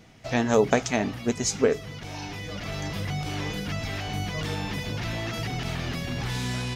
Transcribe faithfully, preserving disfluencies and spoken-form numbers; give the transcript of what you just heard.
Can hope I can with this breath.